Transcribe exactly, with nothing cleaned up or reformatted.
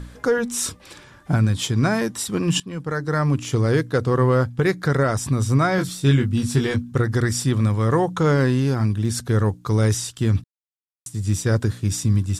Коллинз. А начинает сегодняшнюю программу человек, которого прекрасно знают все любители прогрессивного рока и английской рок-классики шестидесятых и семидесятых